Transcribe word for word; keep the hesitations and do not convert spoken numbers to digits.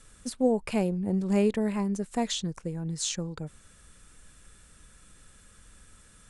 Missus Wall came and laid her hands affectionately on his shoulder.